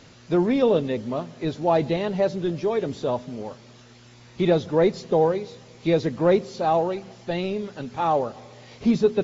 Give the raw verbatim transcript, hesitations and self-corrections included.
The real enigma is why Dan hasn't enjoyed himself more. He does great stories. He has a great salary, fame, and power. He's at the